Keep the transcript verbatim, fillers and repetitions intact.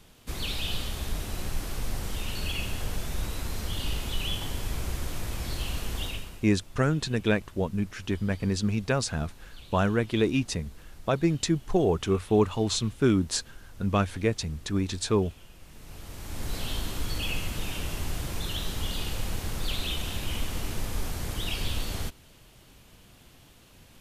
He is prone to neglect what nutritive mechanism he does have by irregular eating, by being too poor to afford wholesome foods, and by forgetting to eat at all.